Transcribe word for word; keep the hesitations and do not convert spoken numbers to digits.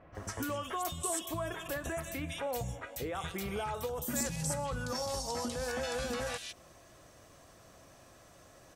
Los dos son fuertes de pico y afilados espolones.